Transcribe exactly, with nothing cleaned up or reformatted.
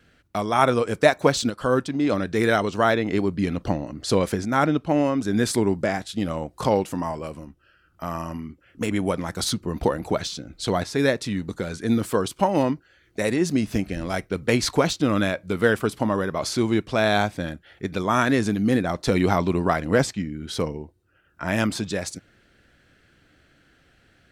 a lot of the, if that question occurred to me on a day that I was writing, it would be in the poem. So if it's not in the poems, and this little batch, you know, culled from all of them, um, maybe it wasn't like a super important question. So I say that to you because in the first poem, that is me thinking, like the base question on that, the very first poem I read about Sylvia Plath, and it, the line is, in a minute, I'll tell you how little writing rescues. So I am suggesting.